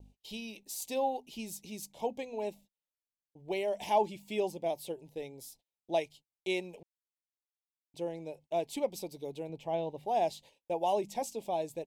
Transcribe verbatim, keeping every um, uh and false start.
he still, he's, he's coping with where, how he feels about certain things. Like in, during the, uh, two episodes ago, during the trial of the Flash, that while he testifies that